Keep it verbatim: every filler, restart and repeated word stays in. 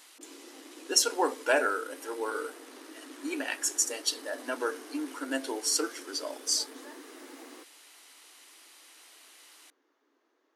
This would work better if there were an Emacs extension that numbered incremental search results.